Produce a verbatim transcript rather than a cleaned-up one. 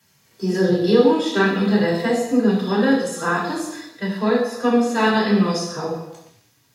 Diese Regierung stand unter der festen Kontrolle des Rates der Volkskommissare in Moskau.